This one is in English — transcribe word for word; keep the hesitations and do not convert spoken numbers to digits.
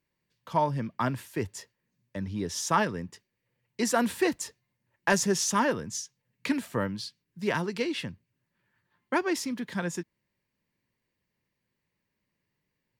call him unfit, and he is silent, is unfit, as his silence confirms the allegation. Rabbis seem to kind of say,